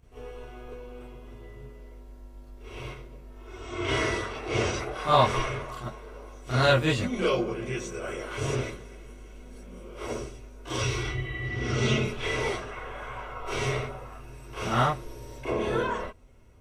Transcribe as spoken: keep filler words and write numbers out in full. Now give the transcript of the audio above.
Oh, another vision. You know what it is that I ask. Huh?